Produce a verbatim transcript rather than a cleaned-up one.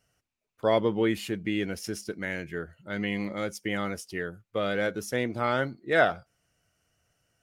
probably should be an assistant manager. I mean, let's be honest here. But at the same time, yeah,